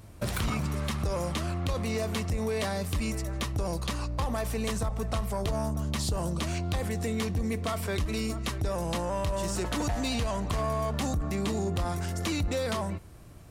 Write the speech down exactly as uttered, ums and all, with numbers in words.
No be everything where I fit talk. All my feelings I put them for one song. Everything you do me perfectly done. She say put me on call, book the Uber, still there on